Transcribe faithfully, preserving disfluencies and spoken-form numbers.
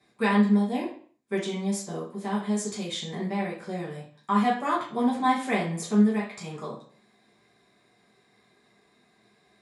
"Grandmother," Virginia spoke without hesitation and very clearly, "I have brought one of my friends from the rectangle."